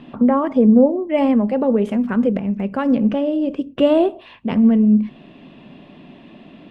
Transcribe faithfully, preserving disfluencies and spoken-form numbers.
Đó thì muốn ra một cái bao bì sản phẩm thì bạn phải có những cái thiết kế đặng mình